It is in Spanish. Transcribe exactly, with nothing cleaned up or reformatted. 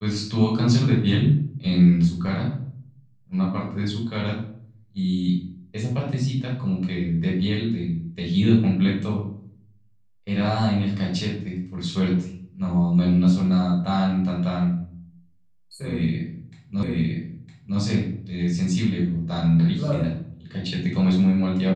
pues tuvo cáncer de piel en su cara, en una parte de su cara, y esa partecita como que de piel, de tejido completo, era en el cachete, por suerte, no, no en una zona tan, tan, tan, Sí, eh, no, eh, no sé, eh, sensible o tan claro. rígida. El cachete como es muy moldeable.